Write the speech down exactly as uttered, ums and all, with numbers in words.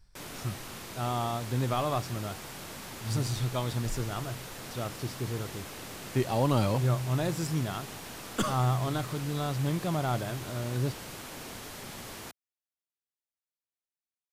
A Denny Válová se jmenuje. Já jsem si říkal, že my se známe. Třeba tři, čtyři roky. Ty a ona, jo? Jo, ona je ze Zlína. A ona chodila s mým kamarádem ze